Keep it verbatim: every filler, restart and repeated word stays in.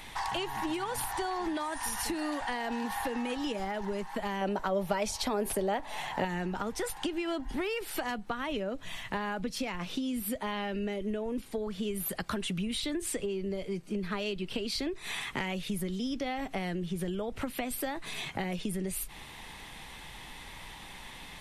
If you're still not too um, familiar with um, our Vice-Chancellor, um, I'll just give you a brief uh, bio. Uh, but yeah, he's um, known for his uh, contributions in in higher education. Uh, he's a leader. Um, he's a law professor. Uh, he's an